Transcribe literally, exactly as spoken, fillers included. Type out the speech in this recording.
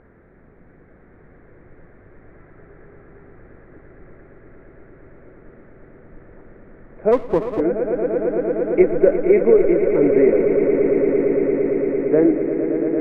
Third question, if the ego is unreal, then